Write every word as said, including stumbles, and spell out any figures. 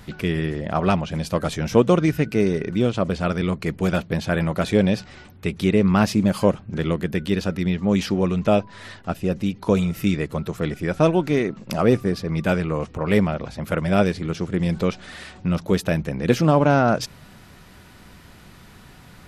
que hablamos en esta ocasión. Su autor dice que Dios, a pesar de lo que puedas pensar en ocasiones, te quiere más y mejor de lo que te quieres a ti mismo, y su voluntad hacia ti coincide con tu felicidad. Algo que a veces, en mitad de los problemas, las enfermedades y los sufrimientos, nos cuesta entender. Es una obra